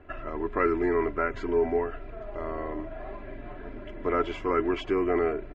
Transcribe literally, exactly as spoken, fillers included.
Uh, we'll probably lean on the backs a little more. Um, but I just feel like we're still going to